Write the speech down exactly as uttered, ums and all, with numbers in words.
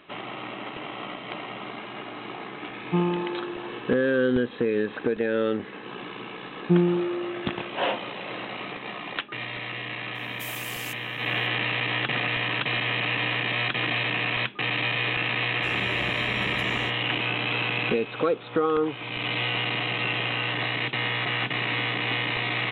And let's see, let's go down. It's quite strong.